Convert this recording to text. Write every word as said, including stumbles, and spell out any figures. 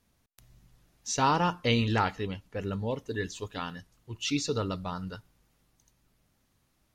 Sara è in lacrime per la morte del suo cane, ucciso dalla banda.